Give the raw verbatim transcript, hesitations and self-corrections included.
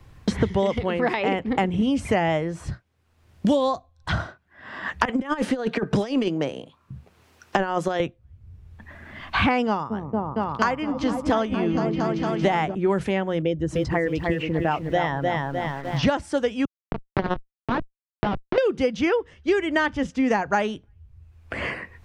just the bullet points. Right. And, and he says, well, now I feel like you're blaming me. And I was like, hang on. Oh, oh, I didn't just oh, tell you I, I, I, I, I, that your family made this entire vacation about them, them, them, them just so that you you did you? You did not just do that, right?